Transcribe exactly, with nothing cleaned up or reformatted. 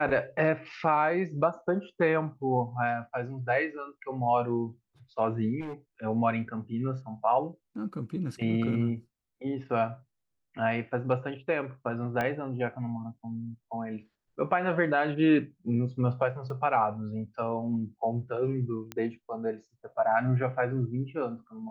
Cara, é, faz bastante tempo, é, faz uns dez anos que eu moro sozinho. Eu moro em Campinas, São Paulo. Ah, Campinas, que bacana. E isso é. Aí faz bastante tempo, faz uns dez anos já que eu não moro com, com eles. Meu pai, na verdade, nos- meus pais são separados, então, contando desde quando eles se separaram, já faz uns vinte anos que eu não